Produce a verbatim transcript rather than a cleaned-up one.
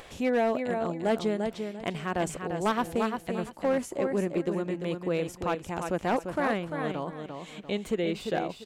hero, hero and a legend, and, a legend and had us, and had laughing. us laughing. And of course, and of course it wouldn't be the Women Make Waves podcast without, without crying a little, little in today's, in today's show.